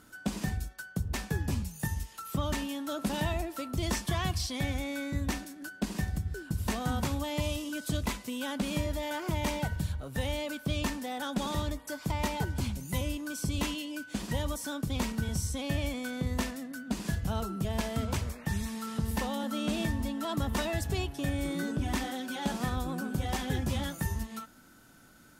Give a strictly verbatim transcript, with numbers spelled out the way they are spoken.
for being the perfect distraction, for the way you took the idea that I had of everything that I wanted to have and made me see there was something missing. Oh yeah, for the ending of my first begin. Yeah, yeah, oh, yeah, yeah.